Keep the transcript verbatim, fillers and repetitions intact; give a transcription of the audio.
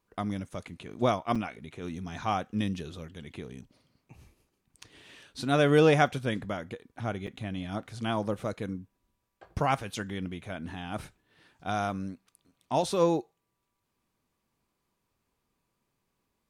I'm going to fucking kill you. Well, I'm not going to kill you. My hot ninjas are going to kill you. So now they really have to think about get, how to get Kenny out, because now their fucking profits are going to be cut in half. Um, also,